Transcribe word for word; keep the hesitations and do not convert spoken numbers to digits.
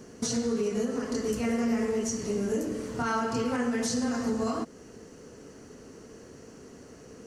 കൂടിയത് മറ്റത്തേക്കാണ് കല്യാണം കഴിച്ചിരിക്കുന്നത്. പാവട്ടിയിൽ കൺവെൻഷൻ നടക്കുമ്പോൾ